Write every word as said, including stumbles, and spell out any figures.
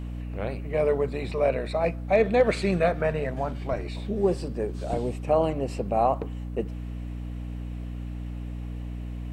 right. together with these letters. I, I have never seen that many in one place. Who was it that I was telling this about? That